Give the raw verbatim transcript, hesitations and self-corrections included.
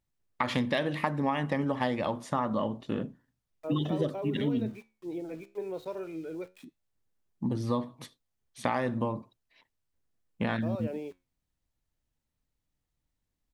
عشان تقابل حد معين تعمل له حاجه او تساعده او ت... او في او حذر او كتير ان هو قوي. ينجيك ينجيك من مسار ال- الوحش. بالظبط. ساعات برضه اه يعني. يعني